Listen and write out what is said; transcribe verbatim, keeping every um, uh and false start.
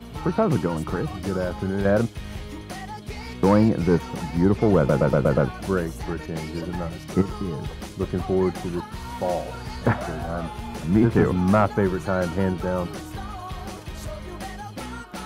First, how's it going, Chris? Good afternoon, Adam. Enjoying this beautiful weather. Great for a change, is it not? It is. Looking forward to this fall. Me this too. Is my favorite time, hands down.